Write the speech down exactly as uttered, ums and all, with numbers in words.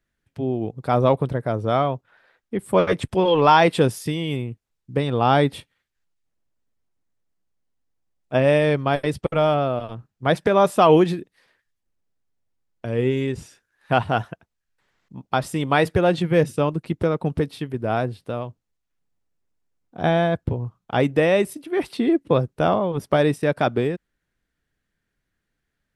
Tipo, casal contra casal. E foi, tipo, light assim, bem light. É, mais pra. Mais pela saúde. É isso. Assim, mais pela diversão do que pela competitividade e tal. É, pô. A ideia é se divertir, pô, tal, espairecer a cabeça.